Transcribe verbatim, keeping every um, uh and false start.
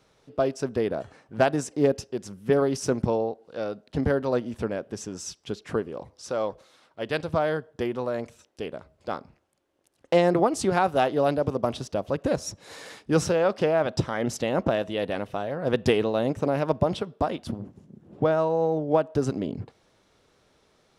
bytes of data. That is it. It's very simple. Uh, compared to like Ethernet, this is just trivial. So identifier, data length, data, done. And once you have that, you'll end up with a bunch of stuff like this. You'll say, okay, I have a timestamp, I have the identifier, I have a data length, and I have a bunch of bytes. Well, what does it mean?